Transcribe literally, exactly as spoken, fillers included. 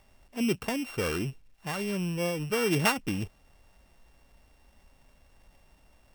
On the contrary, I am uh, very happy.